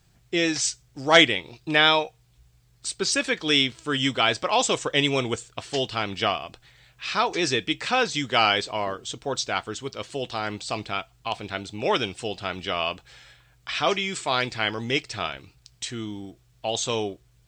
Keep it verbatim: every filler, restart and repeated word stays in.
is writing. Now, specifically for you guys, but also for anyone with a full-time job, how is it, because you guys are support staffers with a full-time, sometimes, oftentimes more than full-time job, how do you find time or make time to also